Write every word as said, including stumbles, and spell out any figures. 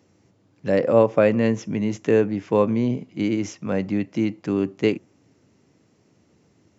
like all Finance Minister before me it is my duty to take